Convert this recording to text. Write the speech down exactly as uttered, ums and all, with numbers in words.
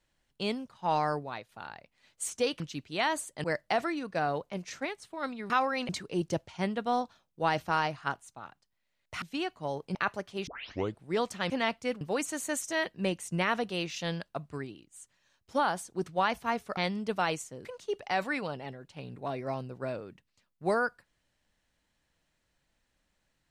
in-car Wi-Fi. Stay on G P S and wherever you go and transform your powering into a dependable Wi-Fi hotspot. Vehicle in applications like real-time connected voice assistant makes navigation a breeze. Plus, with Wi-Fi for end devices, you can keep everyone entertained while you're on the road. Work,